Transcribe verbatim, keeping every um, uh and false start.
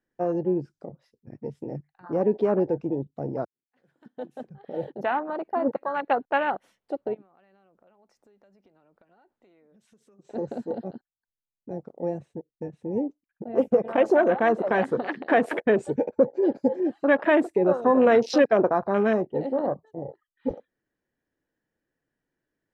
あ、ルーズかもしれないですね。やる気ある時にいっぱいやじゃあ、あんまり帰ってこなかったら、ちょっと今あれなのかな、落ち着いた時期なのかなっていう。そうそうそう。なんかおやすおやすみ返しますよ、返す返す。返す返す。それは返すけど、そんないっしゅうかんとか開かないけど、そう。